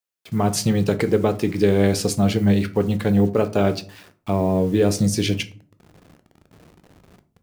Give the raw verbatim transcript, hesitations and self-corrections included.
mať s nimi také debaty, kde sa snažíme ich podnikanie upratať, vyjasniť si, že čo